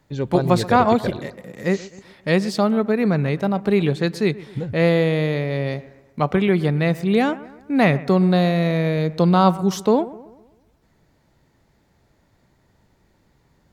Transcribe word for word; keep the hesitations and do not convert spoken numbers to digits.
Βασικά, όχι. Ε, ε, έζησα όνειρο, περίμενε. Ήταν Απρίλιος, έτσι. Ναι. Ε, Απρίλιο γενέθλια. Ναι, τον, ε, τον Αύγουστο.